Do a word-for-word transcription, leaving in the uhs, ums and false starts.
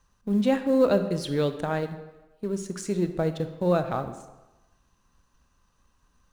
When Jehu of Israel died, he was succeeded by Jehoahaz.